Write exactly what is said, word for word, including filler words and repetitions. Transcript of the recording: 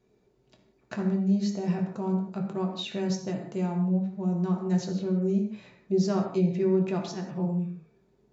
Companies that have gone abroad stress that their move will not necessarily result in fewer jobs at home